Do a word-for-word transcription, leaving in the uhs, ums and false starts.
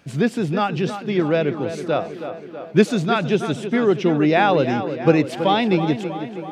This is not just theoretical stuff. This is not just a spiritual reality, but it's finding its